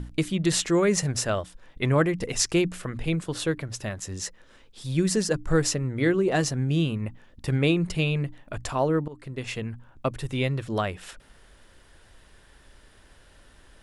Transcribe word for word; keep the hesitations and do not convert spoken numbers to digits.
If he destroys himself in order to escape from painful circumstances, he uses a person merely as a mean to maintain a tolerable condition up to the end of life.